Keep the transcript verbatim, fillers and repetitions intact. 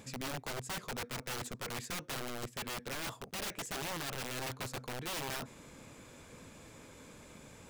recibió un consejo de parte del supervisor del Ministerio de Trabajo para que se dieran a arreglar las cosas con Griela.